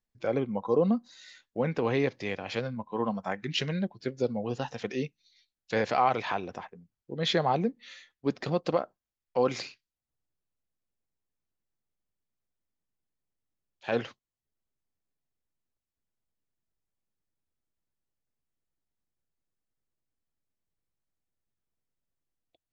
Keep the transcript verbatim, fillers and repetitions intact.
تقلب المكرونه وانت وهي بتغلي، عشان المكرونه ما تعجنش منك وتفضل موجوده تحت في الايه، في, في قعر الحله تحت منك. وماشي يا معلم. وتحط بقى. قول لي. حلو.